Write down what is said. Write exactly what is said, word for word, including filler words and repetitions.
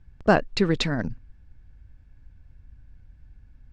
But to return.